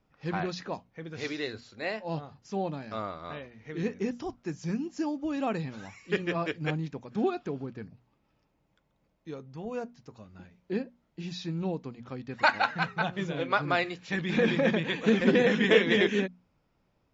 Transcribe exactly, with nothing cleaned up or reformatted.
ヘビ年か。ヘビ年。ヘビですね。あ、そうなんや。うんうん、え、えとって全然覚えられへんわ。因が何とか。どうやって覚えてんの？いや、どうやってとかはない。え必死にノートに書いてとか。ま、毎日。ヘビヘビヘビヘビヘビヘビ。